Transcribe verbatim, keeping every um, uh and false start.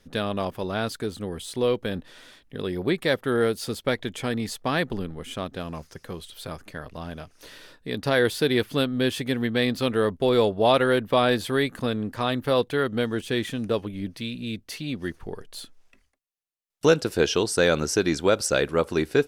down off Alaska's North Slope, and nearly a week after a suspected Chinese spy balloon was shot down off the coast of South Carolina. The entire city of Flint, Michigan remains under a boil water advisory. Clinton Kleinfelter of member station W D E T reports. Flint officials say on the city's website roughly fifty